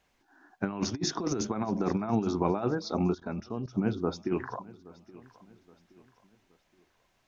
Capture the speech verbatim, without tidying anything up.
En els discos es van alternant les balades amb les cançons més d'estil rock.